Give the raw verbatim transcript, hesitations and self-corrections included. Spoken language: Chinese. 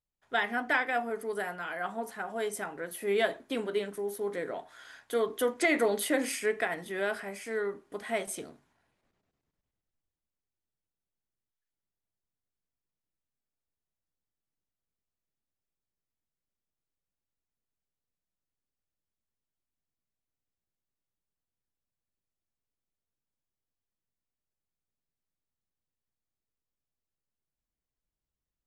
晚上大概会住在那儿，然后才会想着去要定不定住宿这种，就就这种确实感觉还是不太行。